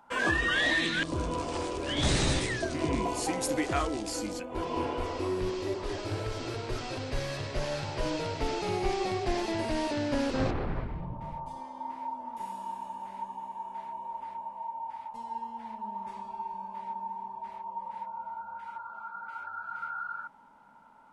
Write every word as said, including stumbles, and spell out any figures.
Hmm, seems to be owl season.